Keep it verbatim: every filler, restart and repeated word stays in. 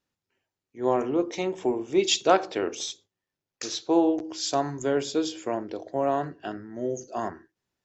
You are looking for witch doctors. He spoke some verses from the Koran and moved on.